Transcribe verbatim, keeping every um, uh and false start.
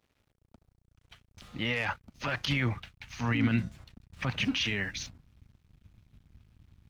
Yeah, fuck you, Freeman. Fuck your cheers.